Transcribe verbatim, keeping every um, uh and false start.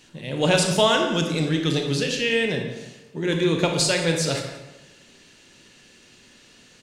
And we'll have some fun with Enrico's Inquisition, and we're going to do a couple segments. Uh,